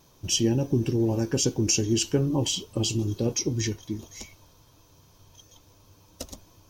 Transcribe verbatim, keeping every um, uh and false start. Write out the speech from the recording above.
Valenciana controlarà que s'aconseguisquen els esmentats objectius.